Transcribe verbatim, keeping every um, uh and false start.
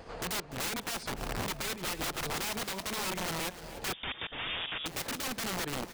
అంటే దేనికోసం అంటే దేని ఇక్కడ ఉదాహరణ దొంగతనం జరిగిందండి, ఎక్కడ దొంగతనం జరిగింది?